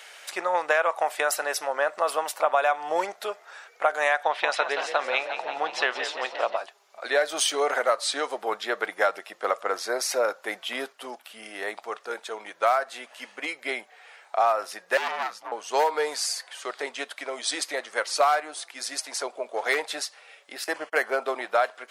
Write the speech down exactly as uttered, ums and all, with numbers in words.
que não deram a confiança nesse momento, nós vamos trabalhar muito para ganhar a confiança deles também, com muito serviço, muito trabalho. Aliás, o senhor Renato Silva, bom dia, obrigado aqui pela presença, tem dito que é importante a unidade, que briguem as ideias, os homens, que o senhor tem dito que não existem adversários, que existem são concorrentes, e sempre pregando a unidade para